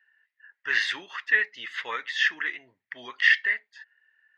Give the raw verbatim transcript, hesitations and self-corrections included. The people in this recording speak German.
besuchte die Volksschule in Burgstädt